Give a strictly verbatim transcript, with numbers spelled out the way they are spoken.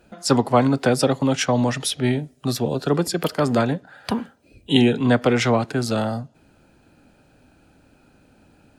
Це буквально те, за рахунок чого можемо собі дозволити робити цей подкаст далі. Так. І не переживати за